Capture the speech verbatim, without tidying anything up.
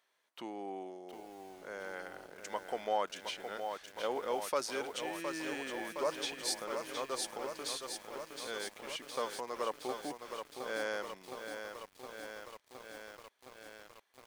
é, de uma commodity, né? É o, é o fazer de, de, do artista, né? No final das contas, é, que o Chico estava falando agora há pouco, é, é,